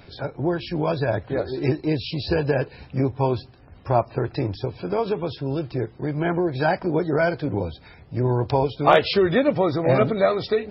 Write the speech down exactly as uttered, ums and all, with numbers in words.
Where she was accurate yes. is she said that you opposed Prop thirteen. So for those of us who lived here, remember exactly what your attitude was. You were opposed to it? I sure did oppose it. Went up and down the state.